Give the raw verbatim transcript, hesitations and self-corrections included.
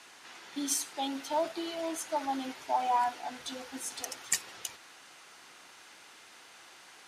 He spent thirty years governing Troyan until his death.